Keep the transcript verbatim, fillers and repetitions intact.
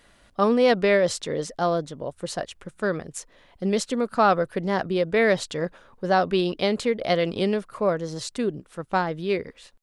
Only a barrister is eligible for such preferments, and Mister Micawber could not be a barrister without being entered at an Inn of Court as a student for five years.